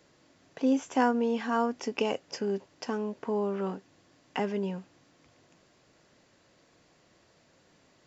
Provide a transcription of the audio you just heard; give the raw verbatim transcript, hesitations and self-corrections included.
Please Tell Me How to get to Tung Po Road Avenue